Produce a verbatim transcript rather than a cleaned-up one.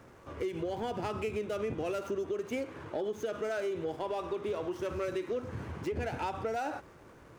এই মহাভাগ্যে কিন্তু আমি বলা শুরু করেছি। অবশ্যই আপনারা এই মহাভাগ্যটি অবশ্যই আপনারা দেখুন, যেখানে আপনারা